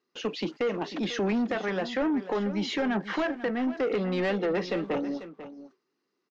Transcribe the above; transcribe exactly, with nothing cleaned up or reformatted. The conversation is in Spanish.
subsistemas y su interrelación condicionan fuertemente el nivel de desempeño.